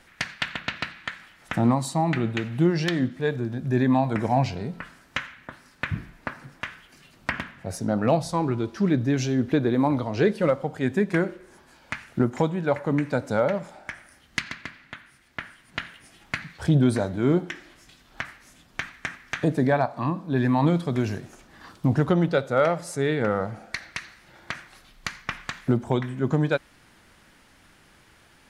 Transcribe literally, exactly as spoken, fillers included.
C'est un ensemble de deux G uplet d'éléments de grand G. Enfin, c'est même l'ensemble de tous les deux G uplet d'éléments de grand G qui ont la propriété que le produit de leur commutateur, pris deux à deux, est égal à un, l'élément neutre de G. Donc le commutateur, c'est euh, le, le commutateur